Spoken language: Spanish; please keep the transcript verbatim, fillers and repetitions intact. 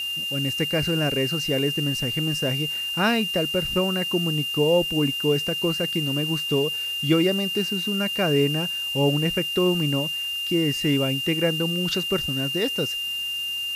o en este caso en las redes sociales de mensaje a mensaje, ay, tal persona comunicó o publicó esta cosa que no me gustó, y obviamente eso es una cadena o un efecto dominó que se va integrando muchas personas de estas.